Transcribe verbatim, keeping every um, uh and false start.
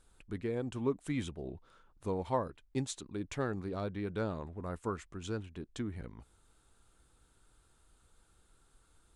began to look feasible, though Hart instantly turned the idea down when I first presented it to him.